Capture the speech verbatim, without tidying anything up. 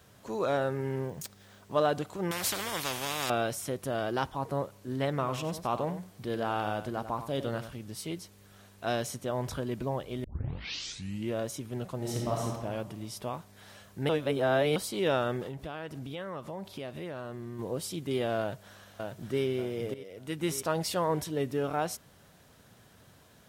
Du coup, euh, voilà, du coup, non seulement on va voir euh, cette, euh, l'émergence pardon, de, la, de l'apartheid en Afrique du Sud, euh, c'était entre les Blancs et les... Si, euh, si vous ne connaissez pas cette période de l'histoire. Mais il y a aussi euh, une période bien avant qui avait euh, aussi des, euh, des, des, des distinctions entre les deux races.